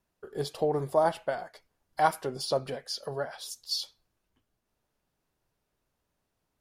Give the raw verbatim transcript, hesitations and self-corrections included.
is told in flashback after the subject's arrests.